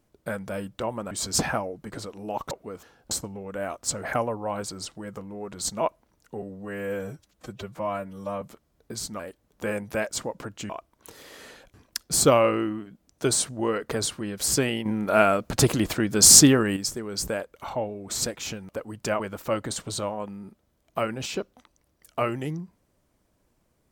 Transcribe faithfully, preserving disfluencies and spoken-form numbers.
and they dominate as hell because it locks with the Lord out. So hell arises where the Lord is not, or where the divine love is not. Then that's what produces. So this work, as we have seen, uh, particularly through this series, there was that whole section that we dealt where the focus was on ownership, owning